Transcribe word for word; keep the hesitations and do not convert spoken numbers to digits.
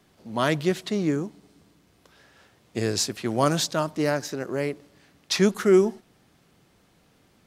My gift to you is, if you want to stop the accident rate, two crew,